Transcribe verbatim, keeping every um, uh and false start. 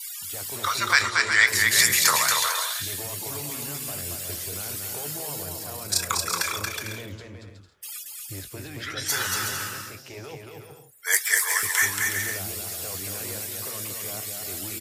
Cosa per il Brexit di trovato? Llegó a Colombia para inspeccionar cómo avanzaban en la elaboración de su invento. Y después de visitar Colombia, se quedó. ¿De qué golpe? Escribiendo la extraordinaria crónica de Will.